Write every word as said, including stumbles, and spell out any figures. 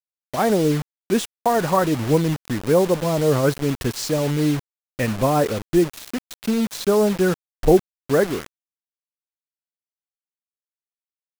Finally, this hard-hearted woman prevailed upon her husband to sell me and buy a big sixteen-cylinder Pope Gregory.